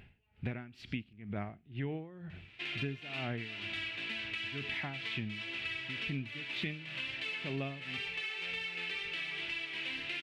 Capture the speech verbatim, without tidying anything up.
that I'm speaking about. Your desire, your passion, your conviction to love.